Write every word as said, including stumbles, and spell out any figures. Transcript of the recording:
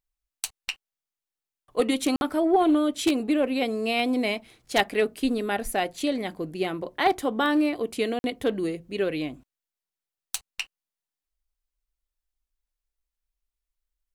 Odiochieng' ma kawuono chieng' biro rieny ng'enyne chakre okinyi mar saa achiel nyaka odhiambo, aeto bang'e otieno to dwe biro rieny.